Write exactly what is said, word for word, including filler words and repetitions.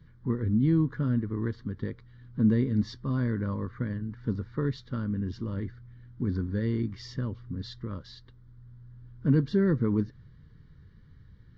were a new kind of arithmetic, and they inspired our friend, for the first time in his life, with a vague self-mistrust. An observer with